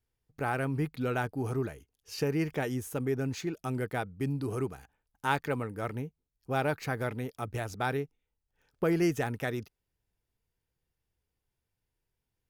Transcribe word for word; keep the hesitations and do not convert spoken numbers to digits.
प्रारम्भिक लडाकुहरूलाई शरीरका यी संवेदनशील अङ्गका बिन्दुहरूमा आक्रमण गर्ने वा रक्षा गर्ने अभ्यासबारे पहिल्यै जानकारी